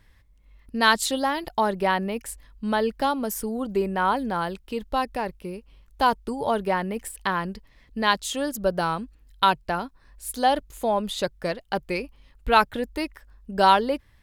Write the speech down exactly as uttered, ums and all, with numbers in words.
Natureland organics ਮਲਕਾ ਮਸੂਰ ਦੇ ਨਾਲ ਨਾਲ ਕਿਰਪਾ ਕਰਕੇ ਧਾਤੂ ਆਰਗੈਨਿਕਸ ਐਂਡ ਨੇਟੁਰੇਲਸ ਬਦਾਮ, ਆਟਾ, ਸਲਰਪ ਫਾਰਮ ਸ਼ੱਕਰ ਅਤੇ ਪ੍ਰਕ੍ਰਿਤੀਕ ਗਾਰਲਿਕ